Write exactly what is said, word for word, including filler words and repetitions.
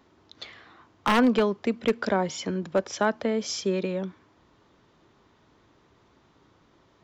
ангел ты прекрасен двадцатая серия